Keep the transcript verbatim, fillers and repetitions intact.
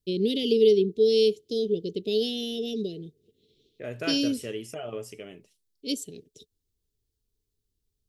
eh, no era libre de impuestos, lo que te pagaban, bueno. Claro, estaba eh, terciarizado, básicamente. Exacto.